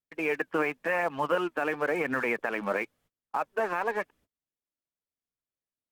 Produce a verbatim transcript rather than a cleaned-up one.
எடுத்து வைத்த முதல் தலைமுறை என்னுடைய தலைமுறை. அந்த காலகட்ட